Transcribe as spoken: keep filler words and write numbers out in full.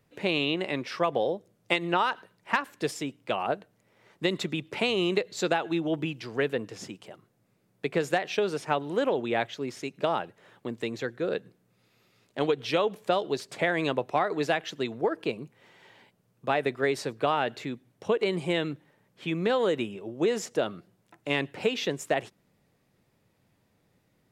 pain and trouble and not have to seek God than to be pained so that we will be driven to seek him. Because that shows us how little we actually seek God when things are good. And what Job felt was tearing him apart was actually working by the grace of God to put in him humility, wisdom, and patience that he